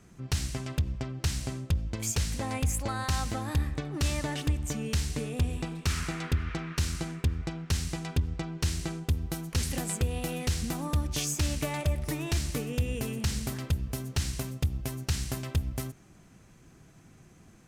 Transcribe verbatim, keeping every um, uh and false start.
Все твои слова не важны теперь. Пусть развеет ночь сигаретный дым.